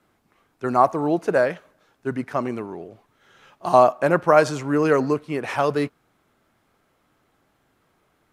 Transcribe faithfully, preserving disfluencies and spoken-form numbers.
They're not the rule today. They're becoming the rule. Uh, enterprises really are looking at how they